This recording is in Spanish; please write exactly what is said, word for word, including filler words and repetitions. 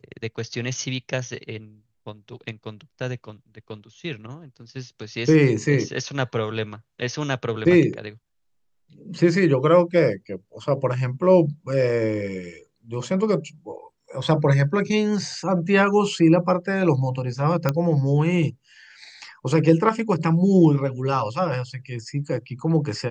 de cuestiones cívicas en, condu- en conducta de, con- de conducir, ¿no? Entonces, pues sí, es, Sí, es, sí, es una problema, es una sí, problemática, digo. sí, sí, yo creo que, que, o sea, por ejemplo, eh, yo siento que, o sea, por ejemplo, aquí en Santiago sí la parte de los motorizados está como muy, o sea, aquí el tráfico está muy regulado, ¿sabes? O sea, que sí, que aquí como que se